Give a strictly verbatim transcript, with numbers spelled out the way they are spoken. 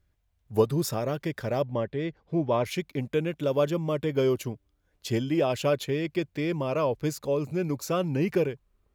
વધુ સારા કે ખરાબ માટે, હું વાર્ષિક ઇન્ટરનેટ લવાજમ માટે ગયો છું. છેલ્લી આશા છે કે તે મારા ઓફિસ કોલ્સને નુકસાન નહીં કરે.